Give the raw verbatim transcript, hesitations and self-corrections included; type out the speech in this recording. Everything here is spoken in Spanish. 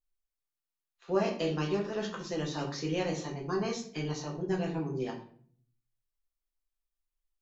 Fue el mayor de los cruceros auxiliares alemanes en la Segunda Guerra Mundial.